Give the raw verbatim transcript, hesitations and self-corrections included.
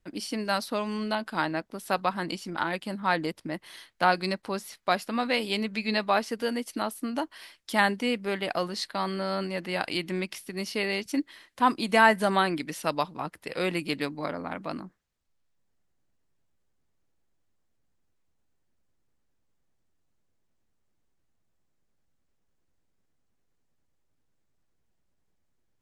İşimden sorumluluğumdan kaynaklı sabah hani işimi erken halletme, daha güne pozitif başlama ve yeni bir güne başladığın için aslında kendi böyle alışkanlığın ya da ya- edinmek istediğin şeyler için tam ideal zaman gibi sabah vakti. Öyle geliyor bu aralar bana.